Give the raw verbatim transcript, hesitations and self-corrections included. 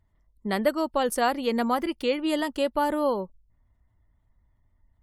Nandagopal sir என்ன மாதிரி கேள்வியெல்லாம் கேப்பாரோ?